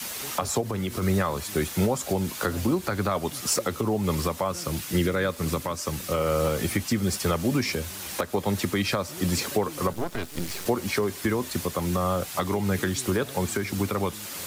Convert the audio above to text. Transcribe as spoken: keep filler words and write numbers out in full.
особо не поменялось. То есть мозг, он как был тогда вот с огромным запасом, невероятным запасом э, эффективности на будущее, так вот он типа и сейчас и до сих пор работает, и до сих пор еще вперед, типа там на огромное количество лет он все еще будет работать.